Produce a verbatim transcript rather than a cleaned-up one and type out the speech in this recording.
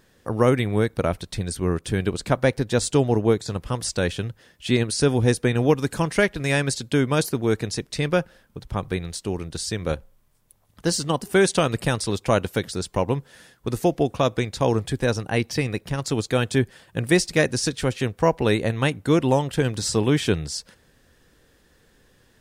roading work, but after tenders were returned, it was cut back to just stormwater works and a pump station. G M Civil has been awarded the contract, and the aim is to do most of the work in September, with the pump being installed in December. This is not the first time the council has tried to fix this problem, with the football club being told in two thousand eighteen that council was going to investigate the situation properly and make good long-term solutions.